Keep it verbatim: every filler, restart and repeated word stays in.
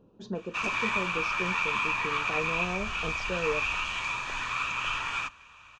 make a technical distinction between binaural and stereo.